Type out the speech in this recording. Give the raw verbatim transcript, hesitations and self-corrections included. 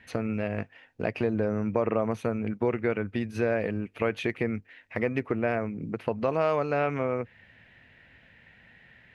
مثلا آه، الاكل اللي من بره، مثلا البرجر، البيتزا، الفرايد تشيكن، الحاجات دي كلها بتفضلها ولا ما؟